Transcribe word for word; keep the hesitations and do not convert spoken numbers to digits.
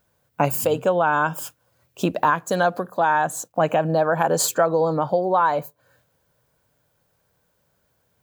I fake a laugh, keep acting upper class like I've never had a struggle in my whole life.